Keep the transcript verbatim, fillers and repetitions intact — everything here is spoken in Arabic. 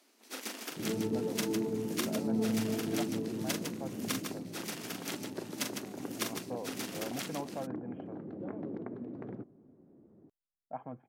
ممكن اقول سعد الدين الشاذلي. احمد